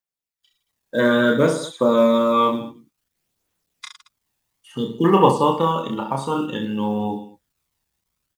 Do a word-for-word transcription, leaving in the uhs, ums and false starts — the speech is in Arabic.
آآ بس ف فبكل بساطة اللي حصل إنه